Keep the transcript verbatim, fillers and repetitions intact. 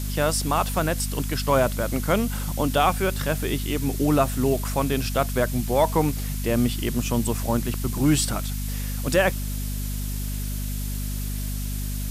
smart vernetzt und gesteuert werden können, und dafür treffe ich eben Olaf Log von den Stadtwerken Borkum, der mich eben schon so freundlich begrüßt hat. Und der